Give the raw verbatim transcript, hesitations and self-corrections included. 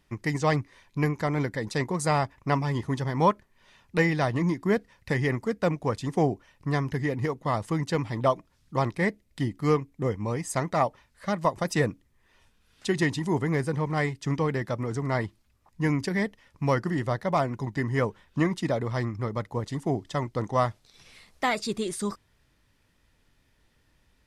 kinh doanh, nâng cao năng lực cạnh tranh quốc gia năm hai nghìn không trăm hai mươi mốt. Đây là những nghị quyết thể hiện quyết tâm của Chính phủ nhằm thực hiện hiệu quả phương châm hành động, đoàn kết, kỷ cương, đổi mới, sáng tạo, khát vọng phát triển. Chương trình Chính phủ với người dân hôm nay chúng tôi đề cập nội dung này. Nhưng trước hết, mời quý vị và các bạn cùng tìm hiểu những chỉ đạo điều hành nổi bật của Chính phủ trong tuần qua. Tại chỉ thị số